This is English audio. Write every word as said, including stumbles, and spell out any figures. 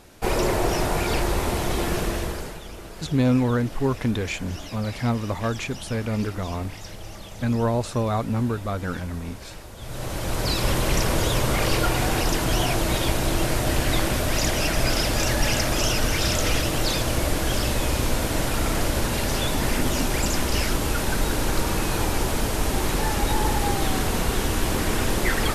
These men were in poor condition on account of the hardships they had undergone, and were also outnumbered by their enemies.